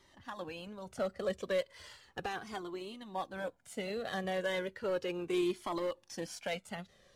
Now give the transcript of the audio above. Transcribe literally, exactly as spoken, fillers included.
Halloween. We'll talk a little bit about Helloween and what they're up to. I know they're recording the follow-up to Straight Out